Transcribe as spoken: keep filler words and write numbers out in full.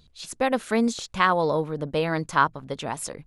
She spread a fringed towel over the bare top of the dresser.